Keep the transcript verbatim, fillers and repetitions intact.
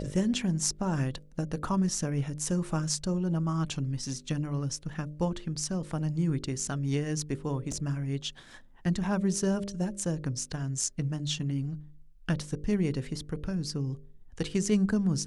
It then transpired that the commissary had so far stolen a march on Missus General as to have bought himself an annuity some years before his marriage, and to have reserved that circumstance in mentioning, at the period of his proposal, that his income was